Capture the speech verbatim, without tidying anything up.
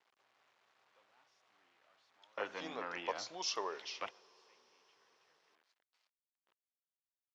Афина, ты подслушиваешь?